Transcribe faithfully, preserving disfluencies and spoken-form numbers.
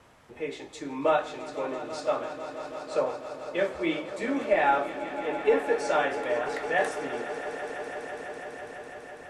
the patient too much and it's going into the stomach. So if we do have an infant-sized mask, that's the